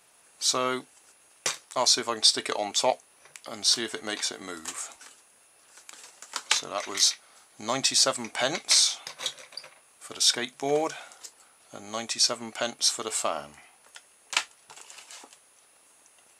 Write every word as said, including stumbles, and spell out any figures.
So I'll see if I can stick it on top and see if it makes it move. So that was ninety-seven pence for the skateboard and ninety-seven pence for the fan.